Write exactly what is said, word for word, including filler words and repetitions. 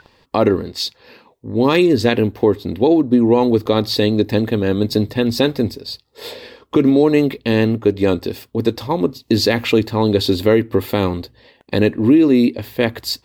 utterance. Why is that important? What would be wrong with God saying the Ten Commandments in ten sentences? Good morning and good Yontif. What the Talmud is actually telling us is very profound, and it really affects